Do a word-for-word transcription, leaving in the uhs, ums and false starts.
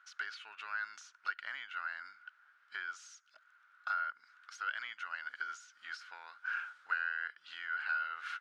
spaceful joins, like any join, is um, so any join is useful where you have